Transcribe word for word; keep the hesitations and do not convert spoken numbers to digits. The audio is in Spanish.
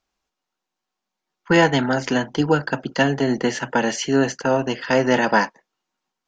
Fue además la antigua capital del desaparecido estado de Hyderabad.